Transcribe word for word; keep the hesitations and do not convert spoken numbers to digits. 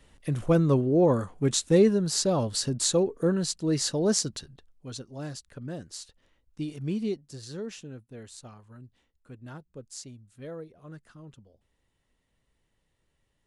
And when the war, which they themselves had so earnestly solicited, was at last commenced, the immediate desertion of their sovereign could not but seem very unaccountable.